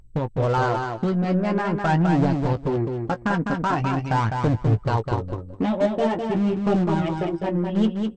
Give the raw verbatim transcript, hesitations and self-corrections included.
ปปลาวคือแม่แม่นางปานียาโตตูประธานสภาแห่งชาติเป็นผู้กล่าวเปิดในโอกาสที่มีคนหมายสำคัญนี้